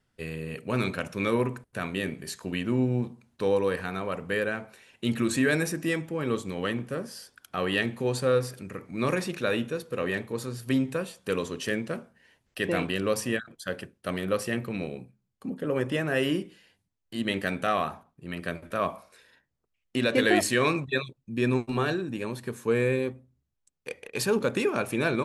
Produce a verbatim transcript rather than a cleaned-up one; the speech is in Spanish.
Eh, bueno, en Cartoon Network también, Scooby-Doo, todo lo de Hanna-Barbera. Inclusive en ese tiempo, en los noventas, habían cosas, r- no recicladitas, pero habían cosas vintage de los ochenta que Sí. también lo hacían, o sea, que también lo hacían como, como que lo metían ahí y me encantaba, y me encantaba. Y la Siento, televisión, bien, bien o mal, digamos que fue, e- es educativa al final, ¿no?